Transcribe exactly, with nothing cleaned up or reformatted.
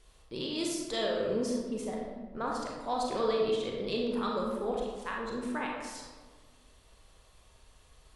"These stones," he said, "must have cost your ladyship an income of forty thousand francs."